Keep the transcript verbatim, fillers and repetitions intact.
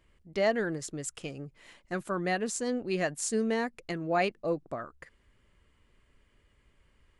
dead Ernest, Miss King. And for medicine, we had sumac and white oak bark.